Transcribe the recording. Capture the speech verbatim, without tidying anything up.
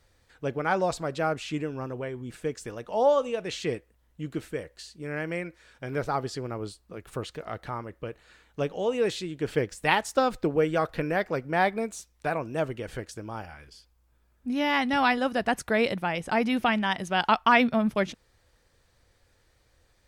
Like when I lost my job, she didn't run away. We fixed it. Like all the other shit you could fix. You know what I mean? And that's obviously when I was like first a comic, but like all the other shit you could fix. That stuff, the way y'all connect like magnets, that'll never get fixed in my eyes. Yeah, no, I love that. That's great advice. I do find that as well. I, I unfortunately